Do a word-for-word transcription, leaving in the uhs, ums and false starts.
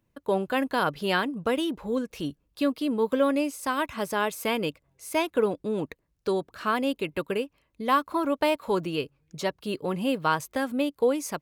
कोंकण का अभियान बड़ी भूल थी क्योंकि मुगलों ने साठ हज़ार सैनिक, सैकड़ों ऊँट, तोपख़ाने के टुकड़े, लाखों रुपये खो दिए, जबकि उन्हें वास्तव में कोई सप